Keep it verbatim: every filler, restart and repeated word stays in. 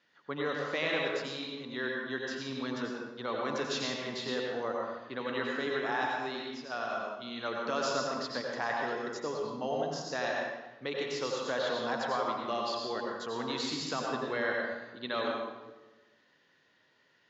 when you're a fan of a team and your your team wins a you know wins a championship, or you know when your favorite athlete uh, you know does something spectacular, it's those moments that make it so special, and that's why we love sports. Or when you see something where you know